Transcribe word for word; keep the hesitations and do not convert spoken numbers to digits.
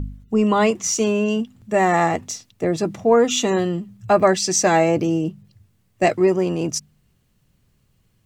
we might see that there's a portion of our society that really needs